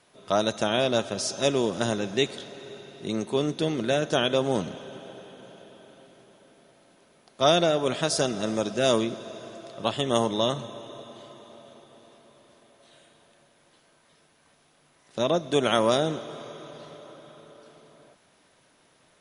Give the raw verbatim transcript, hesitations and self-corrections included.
قال تعالى: فاسألوا أهل الذكر إن كنتم لا تعلمون. قال أبو الحسن المرداوي رحمه الله: فرد العوام